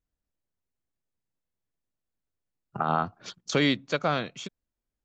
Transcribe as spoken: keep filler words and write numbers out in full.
아, 저희 잠깐